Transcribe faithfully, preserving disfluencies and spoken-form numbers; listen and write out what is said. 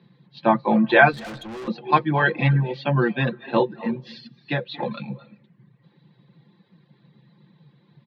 Stockholm Jazz Festival is a popular annual summer event held in Skeppsholmen.